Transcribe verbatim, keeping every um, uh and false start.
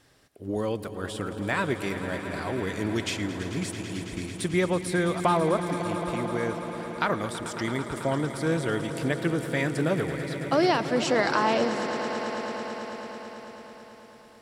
world that we're sort of navigating right now, in which you released the E P, to be able to follow up the E P with, I don't know, some streaming performances, or have you connected with fans in other ways? Oh yeah, for sure. I've